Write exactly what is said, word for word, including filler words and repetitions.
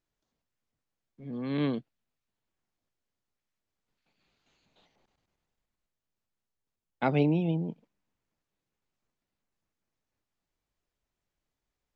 อืมเอาเพลงนี้เพลงนี้